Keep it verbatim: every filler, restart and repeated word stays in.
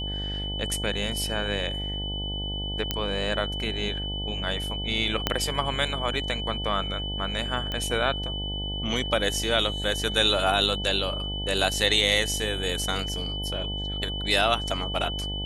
experiencia de, de poder adquirir un iPhone. Y los precios más o menos ahorita, ¿en cuánto andan? ¿Manejas ese dato? Muy parecido a los precios de, lo- a los de, los de la serie S de Samsung. O sea, el cuidado está más barato.